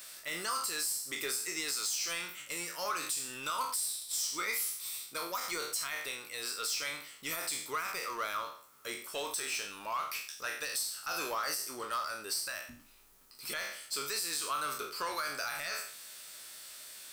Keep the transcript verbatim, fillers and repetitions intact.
And notice, because it is a string, and in order to note Swift that what you're typing is a string, you have to grab it around a quotation mark like this. Otherwise, it will not understand. Okay, so this is one of the program that I have.